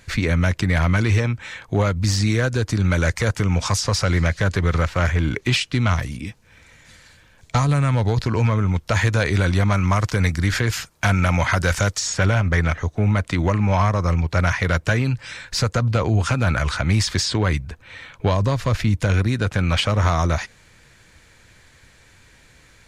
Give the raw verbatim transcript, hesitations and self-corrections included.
في أماكن عملهم وبزيادة الملكات المخصصة لمكاتب الرفاه الاجتماعي. أعلن مبعوث الأمم المتحدة إلى اليمن مارتن جريفيث أن محادثات السلام بين الحكومة والمعارضة المتناحرتين ستبدأ غدا الخميس في السويد. وأضاف في تغريدة نشرها على